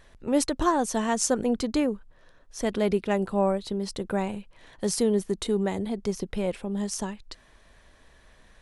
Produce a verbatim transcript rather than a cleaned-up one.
"Mister Palliser has something to do," said Lady Glencora to Mister Grey, as soon as the two men had disappeared from her sight.